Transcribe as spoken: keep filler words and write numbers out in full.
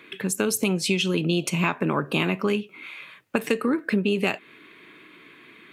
because those things usually need to happen organically. But the group can be that